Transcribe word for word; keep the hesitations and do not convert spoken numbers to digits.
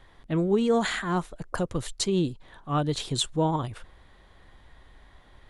and we'll have a cup of tea, added his wife.